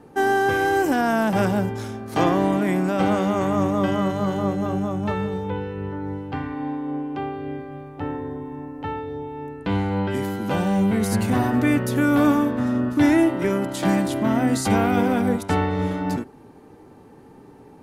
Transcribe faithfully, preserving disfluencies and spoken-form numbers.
fall in love. If language can be true, will you change my heart?